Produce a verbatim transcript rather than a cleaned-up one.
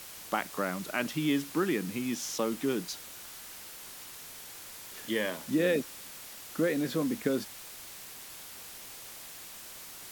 background, and he is brilliant. He is so good. Yeah. Yeah, great in this one because